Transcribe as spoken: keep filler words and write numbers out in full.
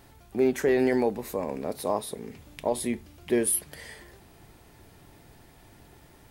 when you trade in your mobile phone. That's awesome. Also, you, there's